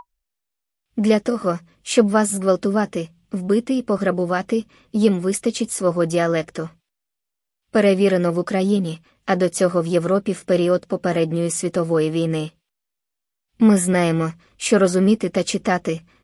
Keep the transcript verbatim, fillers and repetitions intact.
Для того, щоб вас зґвалтувати, вбити і пограбувати, їм вистачить свого діалекту. Перевірено в Україні, а до цього в Європі в період попередньої світової війни. Ми знаємо, що розуміти та читати